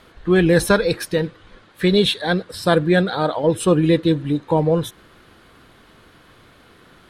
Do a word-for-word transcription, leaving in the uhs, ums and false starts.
To a lesser extent, Finnish and Serbian are also relatively common.